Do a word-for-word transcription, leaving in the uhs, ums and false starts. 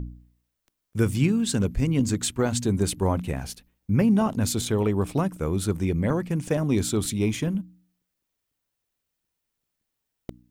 The views and opinions expressed in this broadcast may not necessarily reflect those of the American Family Association,